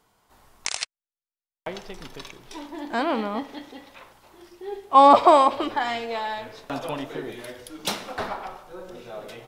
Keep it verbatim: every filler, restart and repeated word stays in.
Why are you taking pictures? I don't know. Oh my gosh. I'm twenty-three.